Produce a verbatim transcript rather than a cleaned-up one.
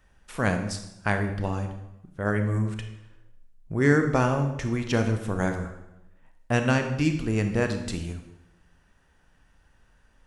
"Friends," I replied, very moved. "We're bound to each other forever, and I'm deeply indebted to you."